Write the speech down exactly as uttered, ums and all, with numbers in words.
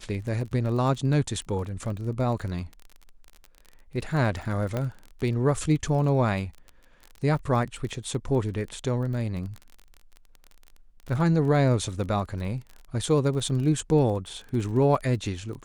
there had been a large notice board in front of the balcony. It had, however, been roughly torn away, the uprights which had supported it still remaining. Behind the rails of the balcony I saw there were some loose boards whose raw edges looked